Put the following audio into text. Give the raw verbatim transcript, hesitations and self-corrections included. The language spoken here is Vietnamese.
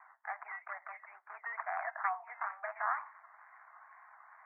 À, thì, thì, thì, thì chị tôi sẽ thành cái phần beta.